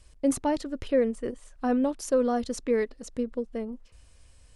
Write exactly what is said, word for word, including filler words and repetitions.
In spite of appearances, I am not so light a spirit as people think.